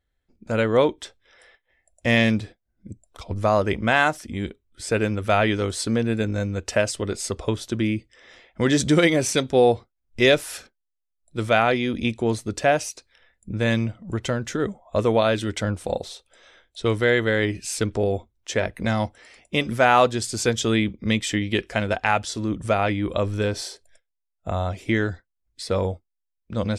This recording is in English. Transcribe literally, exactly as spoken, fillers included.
that I wrote, and called Validate Math. You set in the value that was submitted and then the test, what it's supposed to be. And we're just doing a simple if the value equals the test, then return true. Otherwise, return false. So a very, very simple check. Now, int val just essentially make sure you get kind of the absolute value of this uh, here. So don't